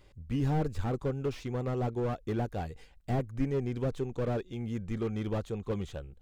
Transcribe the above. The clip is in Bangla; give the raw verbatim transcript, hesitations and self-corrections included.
বিহার ঝাড়খণ্ড সীমানা লাগোয়া এলাকায় একদিনে নির্বাচন করার ইঙ্গিত দিল নির্বাচন কমিশন